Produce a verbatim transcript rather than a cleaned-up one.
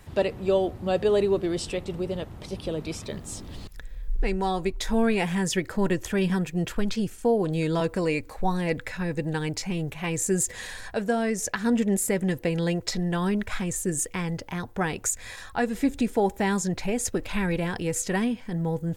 but it, your mobility will be restricted within a particular distance. Meanwhile, Victoria has recorded three hundred twenty-four new locally acquired COVID nineteen cases. Of those, one hundred seven have been linked to known cases and outbreaks. Over fifty-four thousand tests were carried out yesterday and more than